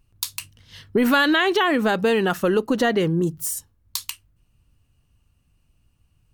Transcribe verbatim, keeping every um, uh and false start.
River Niger and River Benue na for Lokoja dem meet.